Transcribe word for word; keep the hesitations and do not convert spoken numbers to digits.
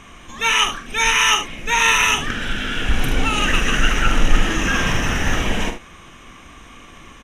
No! No! No!